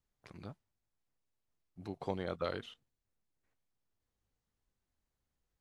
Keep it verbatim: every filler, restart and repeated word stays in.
Aklında bu konuya dair.